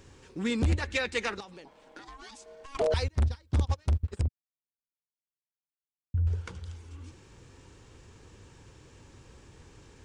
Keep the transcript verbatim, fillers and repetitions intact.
We need a caretaker government.